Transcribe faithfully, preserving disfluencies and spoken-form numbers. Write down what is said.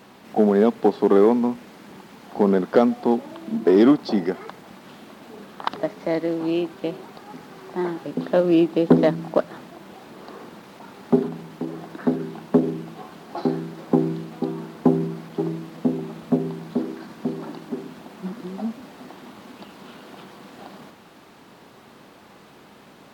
Comunidad Pozo Redondo, con el canto Beruchiga. Tacharubite, Kawite, Chacua.